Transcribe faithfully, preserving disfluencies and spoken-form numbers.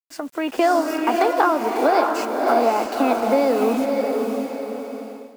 Some free kills. I think that was a glitch. Oh yeah, I can't do.